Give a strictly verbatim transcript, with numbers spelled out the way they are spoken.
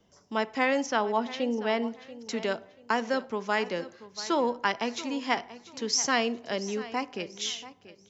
My parents are watching went to the other provider, so I actually had to sign a new package.